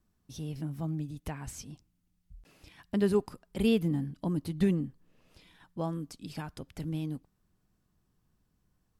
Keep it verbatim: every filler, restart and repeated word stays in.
geven van meditatie. En dus ook redenen om het te doen. Want je gaat op termijn ook